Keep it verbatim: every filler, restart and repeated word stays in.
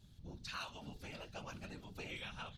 เช้าก็บุฟเฟ่ต์แล้วกลางวันก็ได้บุฟเฟ่ต์อะครับ